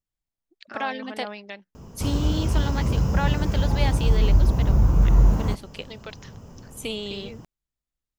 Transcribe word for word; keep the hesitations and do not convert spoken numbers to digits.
Ay, ojalá Probablemente, vengan. sí, son lo máximo. Probablemente los vea así de lejos, pero bueno, con eso quedo. No importa. Sí. Sí,